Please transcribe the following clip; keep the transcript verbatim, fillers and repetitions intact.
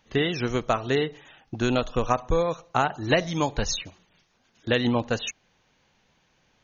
Je veux parler de notre rapport à l'alimentation. L'alimentation.